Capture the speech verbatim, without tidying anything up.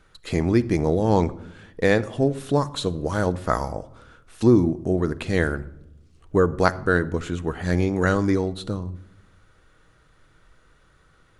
came leaping along, and whole flocks of wildfowl flew over the cairn, where blackberry bushes were hanging round the old stone.